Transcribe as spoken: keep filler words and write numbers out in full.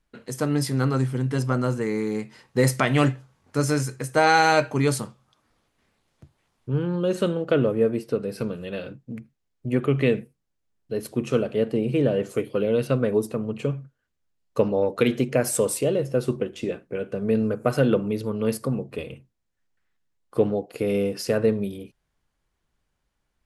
están mencionando diferentes bandas de, de español. Entonces, está curioso. Mm, eso nunca lo había visto de esa manera. Yo creo que escucho la que ya te dije y la de Frijolero, esa me gusta mucho. Como crítica social está súper chida, pero también me pasa lo mismo, no es como que, como que sea de mi